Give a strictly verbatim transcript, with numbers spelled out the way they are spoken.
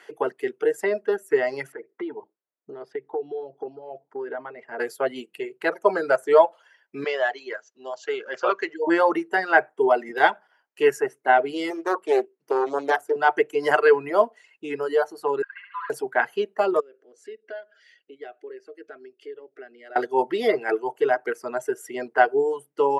cualquier presente sea en efectivo. No sé cómo, cómo pudiera manejar eso allí. ¿Qué, qué recomendación me darías? No sé, eso es lo que yo veo ahorita en la actualidad, que se está viendo que todo el mundo hace una pequeña reunión y uno lleva su sobre en su cajita, lo deposita y ya. Por eso que también quiero planear algo bien, algo que la persona se sienta a gusto,